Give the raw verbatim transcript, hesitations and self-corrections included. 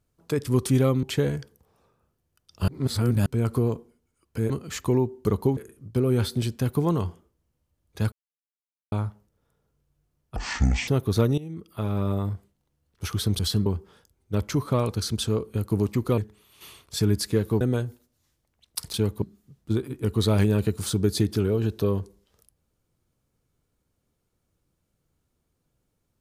Teď otvírám če a myslím, že jako školu pro kou bylo jasné, že to je jako ono. To je jako a, a šel jako za ním a trošku jsem se sem byl načuchal, tak jsem se jako oťukal si lidsky jako jdeme, co jako, jako záhy nějak jako v sobě cítil, jo, že to